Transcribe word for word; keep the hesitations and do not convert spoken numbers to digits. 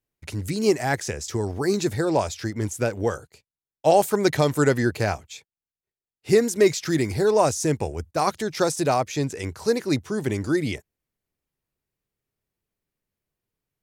Convenient access to a range of hair loss treatments that work, all from the comfort of your couch. Hims makes treating hair loss simple with doctor-trusted options and clinically proven ingredients.